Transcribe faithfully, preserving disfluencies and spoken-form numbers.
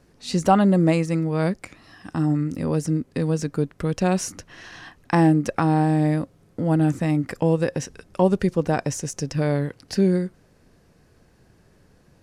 She's done an amazing work. Um, it wasn't. It was a good protest, and I want to thank all the all the people that assisted her too.